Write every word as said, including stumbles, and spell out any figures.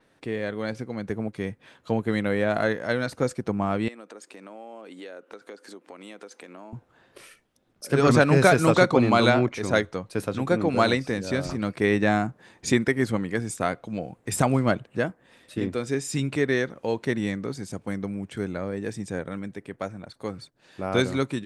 que alguna vez te comenté como que, como que mi novia, hay, hay unas cosas que tomaba bien, otras que no, y ya otras cosas que suponía, otras que no. Es que el O sea, problema es que nunca, se está nunca con suponiendo mala, mucho. exacto, Se está nunca con suponiendo mala intención, demasiado. sino que ella siente que su amiga se está como, está muy mal, ¿ya? Y Sí, entonces, sin querer o queriendo, se está poniendo mucho del lado de ella sin saber realmente qué pasan las cosas. Entonces, claro. lo que